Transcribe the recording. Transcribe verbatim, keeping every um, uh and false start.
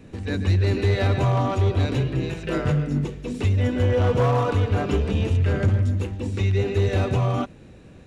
Said, see them they are born in a miniskirt. See them they are born in a miniskirt. See them they are born.